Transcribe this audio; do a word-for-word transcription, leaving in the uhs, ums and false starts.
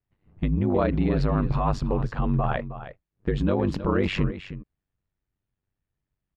And new ideas are impossible to come by. There's no inspiration.